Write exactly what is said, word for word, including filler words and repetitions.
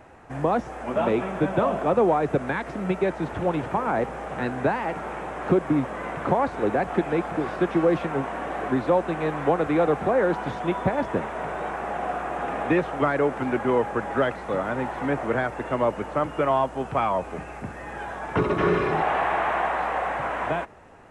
must make the dunk. Otherwise, the maximum he gets is twenty-five, and that could be costly. That could make the situation resulting in one of the other players to sneak past him. This might open the door for Drexler. I think Smith would have to come up with something awful powerful.